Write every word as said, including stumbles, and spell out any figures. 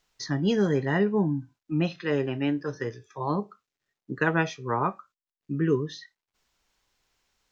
El sonido del álbum mezcla elementos del folk, garage rock, blues